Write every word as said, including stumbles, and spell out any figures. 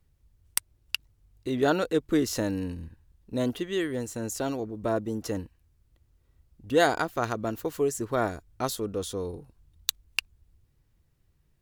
Ewia no epue hyɛnn. Nantwi bi resensɛn wɔ baa bi nkyɛn. Dua a afa haban fofor si hɔ a asow dɔsɔɔ.